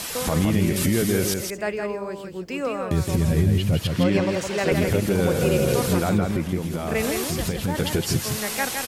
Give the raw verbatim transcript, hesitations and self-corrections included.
familiengeführtes secretario ejecutivo. Podríamos decirle a la gente como el director. Renuncia.